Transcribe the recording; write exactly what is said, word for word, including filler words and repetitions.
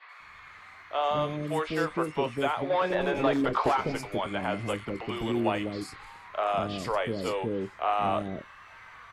um, Porsche for both that one and then like the classic one that has like the blue and white uh, stripe. So uh,